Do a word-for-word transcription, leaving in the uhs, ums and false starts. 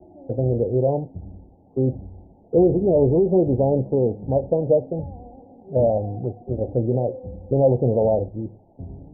the thing into eight ohm. We, it was, you know, it was originally designed for smartphone testing, um, which, you know, so you're not, you're not looking at a lot of juice.